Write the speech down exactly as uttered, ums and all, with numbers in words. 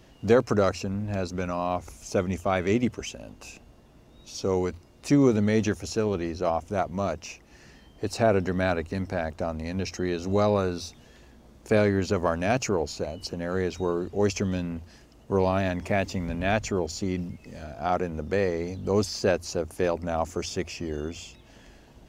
Their production has been off seventy-five, eighty percent. So with two of the major facilities off that much, it's had a dramatic impact on the industry, as well as failures of our natural sets in areas where oystermen rely on catching the natural seed uh, out in the bay. Those sets have failed now for six years.